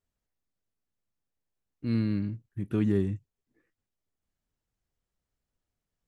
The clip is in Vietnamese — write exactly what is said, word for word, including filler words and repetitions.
Ừ, thì tôi gì?